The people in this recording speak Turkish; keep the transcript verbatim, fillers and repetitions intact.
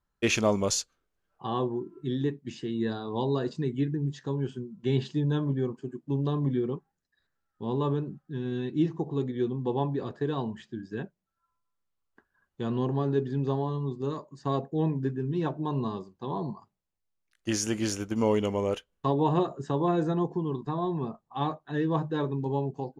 Yaşın almaz. Abi bu illet bir şey ya. Vallahi içine girdin mi çıkamıyorsun. Gençliğimden biliyorum, çocukluğumdan biliyorum. Vallahi ben e, ilkokula gidiyordum. Babam bir Atari almıştı bize. Ya normalde bizim zamanımızda saat on dedin mi yapman lazım, tamam mı? Gizli gizli değil mi oynamalar? Sabaha sabah ezan okunurdu, tamam mı? A- eyvah derdim babamın